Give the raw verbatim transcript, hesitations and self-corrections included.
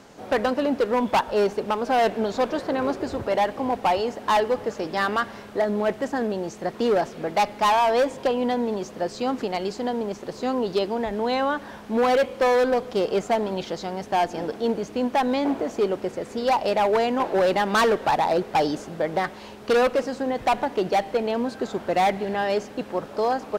Perdón que lo interrumpa, este, vamos a ver, nosotros tenemos que superar como país algo que se llama las muertes administrativas, ¿verdad? Cada vez que hay una administración, finaliza una administración y llega una nueva, muere todo lo que esa administración estaba haciendo, indistintamente si lo que se hacía era bueno o era malo para el país, ¿verdad? Creo que esa es una etapa que ya tenemos que superar de una vez y por todas.